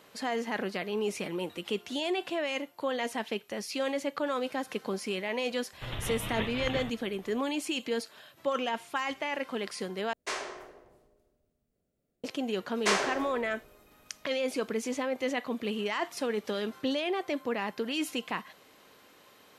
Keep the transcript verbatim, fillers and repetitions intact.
a desarrollar inicialmente, que tiene que ver con las afectaciones económicas que consideran ellos se están viviendo en diferentes municipios por la falta de recolección de basura. El Quindío Camilo Carmona evidenció precisamente esa complejidad, sobre todo en plena temporada turística.